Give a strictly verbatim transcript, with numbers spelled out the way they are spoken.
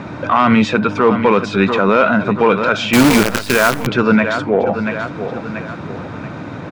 The armies had to throw bullets at each other, and if a bullet touched you, you had to sit out until the next war.